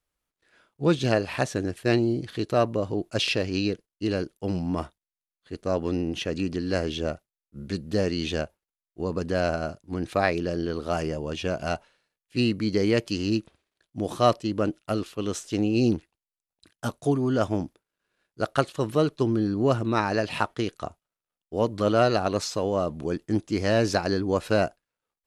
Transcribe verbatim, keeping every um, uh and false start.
وجه الحسن الثاني خطابه الشهير إلى الأمة، خطاب شديد اللهجة بالدارجة، وبدا منفعلا للغاية، وجاء في بدايته مخاطبا الفلسطينيين: أقول لهم لقد فضلتم الوهم على الحقيقة، والضلال على الصواب، والانتهاز على الوفاء،